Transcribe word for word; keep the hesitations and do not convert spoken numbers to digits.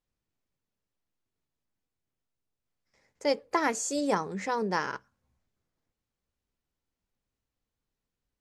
在大西洋上的。